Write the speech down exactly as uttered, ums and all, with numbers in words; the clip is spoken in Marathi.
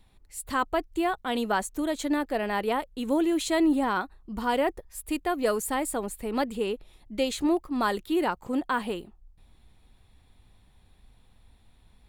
स्थापत्य आणि वास्तुरचना करणाऱ्या इव्होल्यूशन ह्या भारत स्थित व्यवसाय संस्थेमध्ये देशमुख मालकी राखून आहे.